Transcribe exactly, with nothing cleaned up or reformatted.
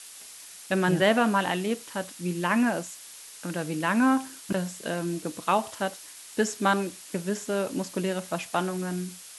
Wenn man Ja. selber mal erlebt hat, wie lange es oder wie lange es, ähm, gebraucht hat, bis man gewisse muskuläre Verspannungen